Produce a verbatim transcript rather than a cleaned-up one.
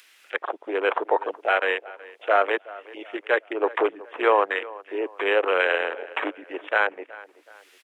Ecco, qui adesso può contare Chavez, significa che l'opposizione, che per eh, più di dieci anni